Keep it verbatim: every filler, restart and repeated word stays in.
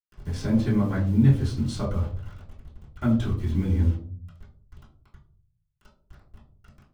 They sent him a magnificent supper and took his million.